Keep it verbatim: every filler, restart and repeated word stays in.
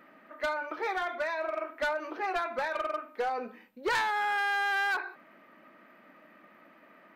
Gerard Berken, Gerard Berken, ja!